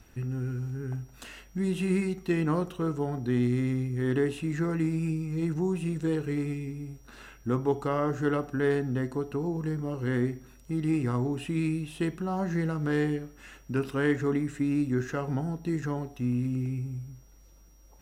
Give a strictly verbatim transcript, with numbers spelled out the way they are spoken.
Visitez notre Vendée, elle est si jolie, et vous y verrez le bocage, la plaine, les coteaux, les marais. Il y a aussi ces plages et la mer, de très jolies filles charmantes et gentilles.